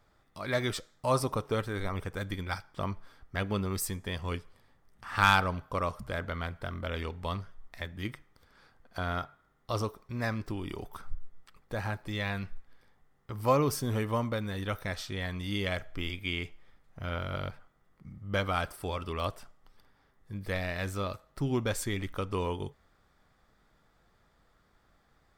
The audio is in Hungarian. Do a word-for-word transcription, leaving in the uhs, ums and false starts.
legalábbis azok a történetek, amiket eddig láttam, megmondom őszintén, hogy három karakterbe mentem bele jobban eddig, azok nem túl jók. Tehát ilyen valószínű, hogy van benne egy rakás ilyen jé er pé gé bevált fordulat, de ez a túlbeszélik a dolgok.